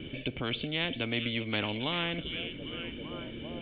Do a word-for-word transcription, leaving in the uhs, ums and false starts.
the person yet that maybe you've met online.